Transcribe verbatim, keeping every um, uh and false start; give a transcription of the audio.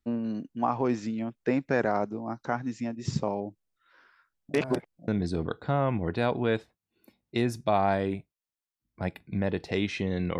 um, um arrozinho temperado, uma carnezinha de sol. Them is overcome or dealt with is by like meditation